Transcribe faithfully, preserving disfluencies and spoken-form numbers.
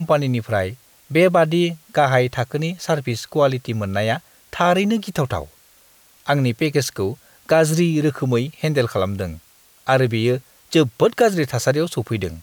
कम्पानिनिफ्राय बेबादि गाहाय थाखोनि सार्भिस क्वालिटि मोननाया थारैनो गिथावथाव! आंनि पेकेजखौ गाज्रि रोखोमै हेन्डेल खालामदों, आरो बेयो जोबोद गाज्रि थासारियाव सौफैदों!